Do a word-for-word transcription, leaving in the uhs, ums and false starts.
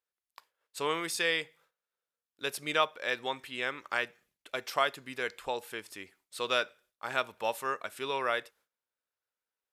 So when we say, let's meet up at one p m, I, I try to be there at twelve fifty so that I have a buffer. I feel all right.